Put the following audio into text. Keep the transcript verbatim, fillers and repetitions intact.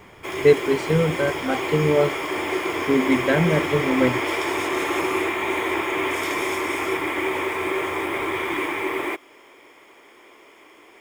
They perceived that nothing was to be done at the moment.